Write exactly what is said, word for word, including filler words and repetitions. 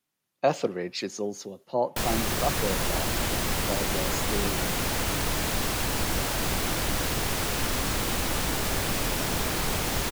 Etheridge is also a part-time tobacco farmer in Caldwell State.